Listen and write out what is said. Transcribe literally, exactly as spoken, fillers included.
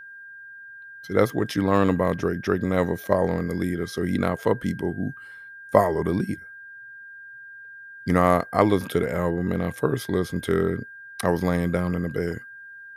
So that's what you learn about Drake. Drake never following the leader. So he not for people who follow the leader. You know, I, I listened to the album, and I first listened to it, I was laying down in the bed.